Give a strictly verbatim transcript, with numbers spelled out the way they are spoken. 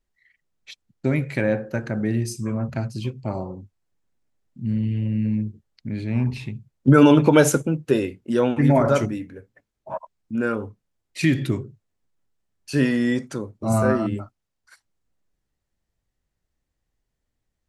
Estou em Creta, acabei de receber uma carta de Paulo. Hum, gente. Meu nome começa com T e é um livro da Timóteo. Bíblia. Não. Tito. Tito, isso aí. Ah,